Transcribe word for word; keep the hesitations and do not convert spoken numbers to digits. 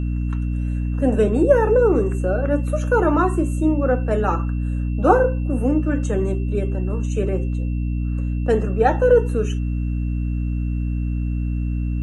Când veni iarna însă, Rățușca rămase singură pe lac, doar cuvântul cel neprietenos și rece. Pentru biata Rățușca,